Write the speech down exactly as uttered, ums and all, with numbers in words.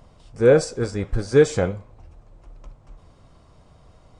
This is the position